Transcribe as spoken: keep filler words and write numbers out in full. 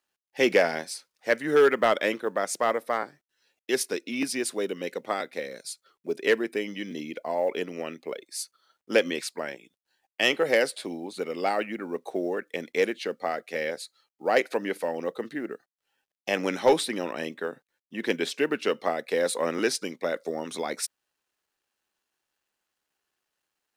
Hey guys, have you heard about Anchor by Spotify? It's the easiest way to make a podcast with everything you need all in one place. Let me explain. Anchor has tools that allow you to record and edit your podcast right from your phone or computer. And when hosting on Anchor, you can distribute your podcast on listening platforms like